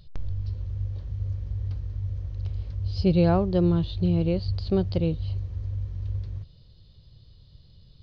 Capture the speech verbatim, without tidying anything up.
сериал домашний арест смотреть